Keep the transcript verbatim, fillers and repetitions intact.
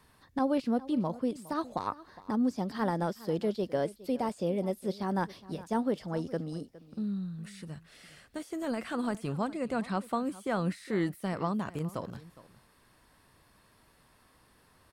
那为什么毕某会撒谎？那目前看来呢，随着这个最大嫌疑人的自杀呢，也将会成为一个谜。嗯，是的。那现在来看的话，警方这个调查方向是在往哪边走呢？